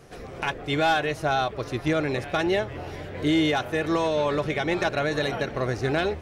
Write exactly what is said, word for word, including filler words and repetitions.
Activar esa posición en España y hacerlo lógicamente a través de la interprofesional.